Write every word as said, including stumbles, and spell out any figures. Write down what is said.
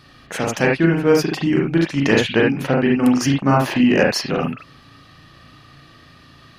Caltech University und Mitglied der Studentenverbindung Sigma Phi Epsilon.